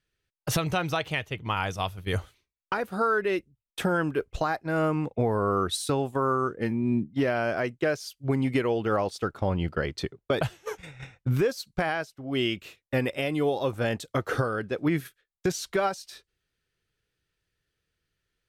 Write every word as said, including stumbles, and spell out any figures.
Sometimes I can't take my eyes off of you. I've heard it termed platinum or silver. And yeah, I guess when you get older, I'll start calling you gray too. But this past week, an annual event occurred that we've discussed